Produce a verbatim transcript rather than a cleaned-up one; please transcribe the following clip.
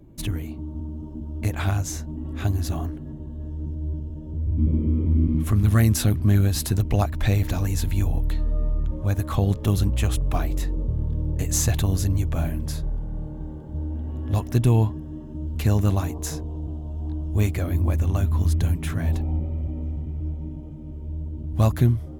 History. It has hangers-on. From the rain-soaked moors to the black-paved alleys of York, where the cold doesn't just bite, it settles in your bones. Lock the door, kill the lights. We're going where the locals don't tread. Welcome